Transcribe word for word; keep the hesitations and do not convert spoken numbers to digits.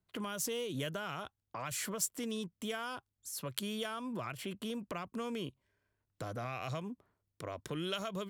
मासे यदा आश्वस्तिनीत्या स्वकीयां वार्षिकीं प्राप्नोमि तदा अहं प्रफुल्लः भवामि।